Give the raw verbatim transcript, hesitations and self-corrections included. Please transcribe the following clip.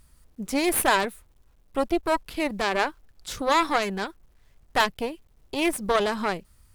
যে সার্ভ প্রতিপক্ষের দ্বারা ছোঁয়া হয় না তাকে এস বলা হয়।